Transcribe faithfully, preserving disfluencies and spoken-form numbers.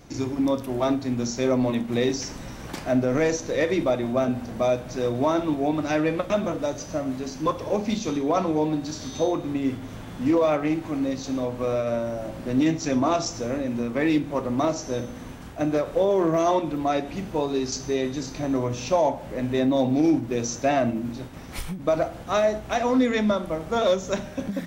Who not want in the ceremony place, and the rest everybody want, but uh, one woman, I remember that time, just not officially, one woman just told me, you are reincarnation of uh, the Nyense master, and the very important master, and the, all around my people is, they're just kind of a shock, and they're not moved, they stand. But I, I only remember this.